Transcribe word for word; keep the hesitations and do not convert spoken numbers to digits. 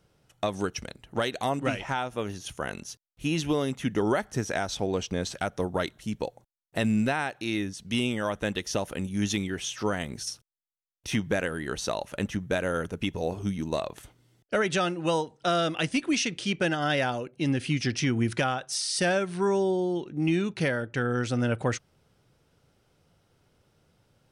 of Richmond, right? On right. behalf of his friends. He's willing to direct his assholishness at the right people. And that is being your authentic self and using your strengths to better yourself and to better the people who you love. All right, John. Well, um, I think we should keep an eye out in the future, too. We've got several new characters. And then, of course,